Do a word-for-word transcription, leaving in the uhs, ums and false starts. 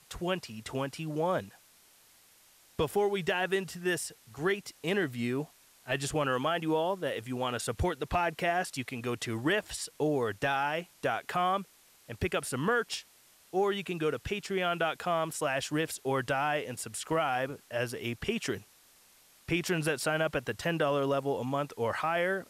twenty twenty-one. Before we dive into this great interview, I just want to remind you all that if you want to support the podcast, you can go to riffs or die dot com and pick up some merch, or you can go to patreon dot com slash riffs or die and subscribe as a patron. Patrons that sign up at the ten dollar level a month or higher